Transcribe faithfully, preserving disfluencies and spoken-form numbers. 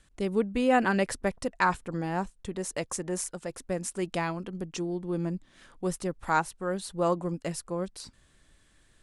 There would be an unexpected aftermath to this exodus of expensively gowned and bejeweled women with their prosperous, well-groomed escorts.